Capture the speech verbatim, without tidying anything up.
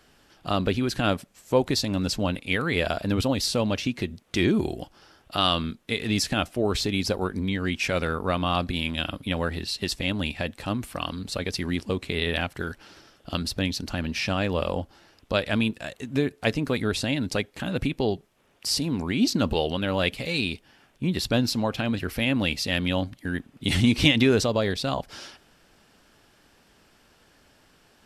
Um, but he was kind of focusing on this one area, and there was only so much he could do. Um, it, these kind of four cities that were near each other, Ramah being, uh, you know, where his, his family had come from. So I guess he relocated after um, spending some time in Shiloh. But I mean, there, I think like you were saying, it's like kind of the people seem reasonable when they're like, hey, you need to spend some more time with your family, Samuel. You're, you can't do this all by yourself.